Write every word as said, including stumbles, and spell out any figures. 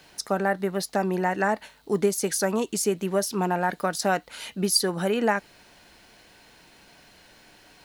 करलार व्यवस्था मिलालार उद्देश्यसँगै इसे दिवस मनालार गर्छत। विश्वभरि लाख